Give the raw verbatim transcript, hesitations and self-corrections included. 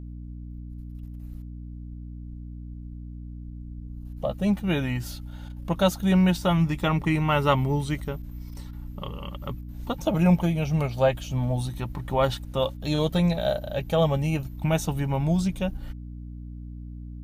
Pá, tenho que ver isso. Por acaso queria-me este ano dedicar um bocadinho mais à música, uh, para abrir um bocadinho os meus leques de música, porque eu acho que tô, eu tenho aquela mania de que começo a ouvir uma música